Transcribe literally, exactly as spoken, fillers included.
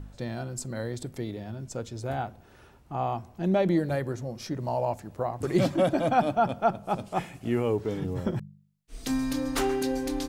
in and some areas to feed in and such as that. Uh, and maybe your neighbors won't shoot them all off your property. You hope anyway.